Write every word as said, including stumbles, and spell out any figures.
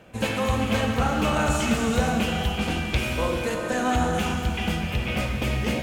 Contemplando la ciudad, porque te vas.